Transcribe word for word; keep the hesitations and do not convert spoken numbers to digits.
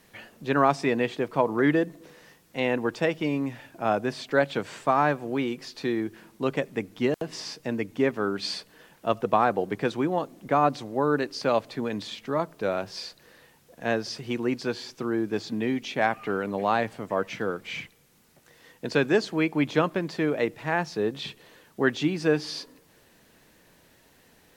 generosity initiative called Rooted, and we're taking uh, this stretch of five weeks to look at the gifts and the givers of the Bible, because we want God's Word itself to instruct us as He leads us through this new chapter in the life of our church. And so this week we jump into a passage where Jesus